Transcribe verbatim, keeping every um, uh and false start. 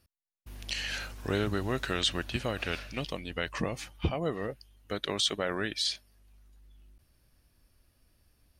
Railway workers were divided not only by craft, however, but also by race.